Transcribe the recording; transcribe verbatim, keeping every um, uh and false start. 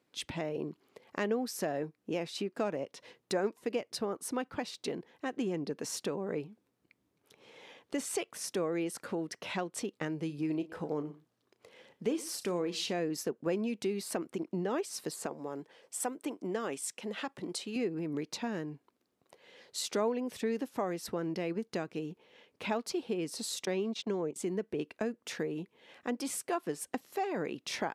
pain. And also, yes, you got it, don't forget to answer my question at the end of the story. The sixth story is called Kelty and the Unicorn. This story shows that when you do something nice for someone, something nice can happen to you in return. Strolling through the forest one day with Dougie, Kelty hears a strange noise in the big oak tree and discovers a fairy trapped